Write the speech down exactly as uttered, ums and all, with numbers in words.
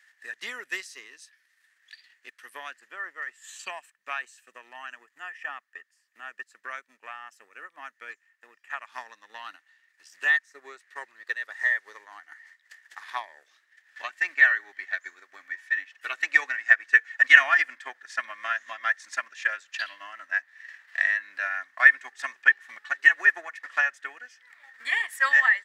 The idea of this is it provides a very, very soft base for the liner with no sharp bits, no bits of broken glass or whatever it might be that would cut a hole in the liner. Because that's the worst problem you can ever have with a liner, a hole. Well, I think Gary will be happy with it when we're finished, but I think you're going to be happy too. And you know, I even talked to some of my, my mates in some of the shows at Channel nine and that, and um, I even talked to some of the people from McLeod. You know, ever watch McLeod's Daughters? Yes, always.